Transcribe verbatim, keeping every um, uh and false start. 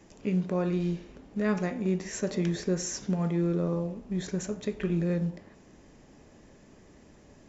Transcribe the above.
in poly then I was like eh this is such a useless module or useless subject to learn